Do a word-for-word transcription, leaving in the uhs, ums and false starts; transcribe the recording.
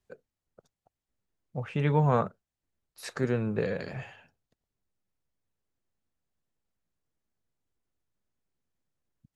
お昼ご飯作るんで、